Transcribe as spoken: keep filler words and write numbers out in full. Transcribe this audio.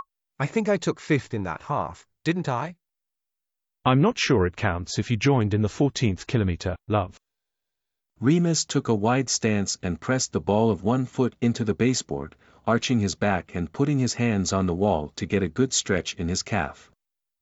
I think I took fifth in that half, didn't I? I'm not sure it counts if you joined in the fourteenth kilometer, love. Remus took a wide stance and pressed the ball of one foot into the baseboard, arching his back and putting his hands on the wall to get a good stretch in his calf.